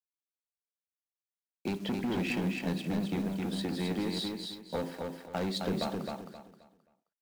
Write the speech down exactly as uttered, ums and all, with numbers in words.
A tribulation has been given to Caesarius of Heisterbach.